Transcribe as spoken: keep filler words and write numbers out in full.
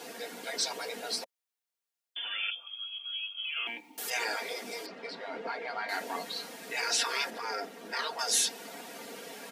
like somebody does. Yeah, it, it, it's good. Like, yeah, like I promise. Yeah, so I'm, uh, that was